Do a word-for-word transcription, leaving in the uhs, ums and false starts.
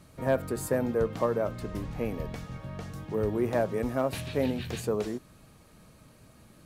have to send their part out to be painted, where we have in-house painting facilities.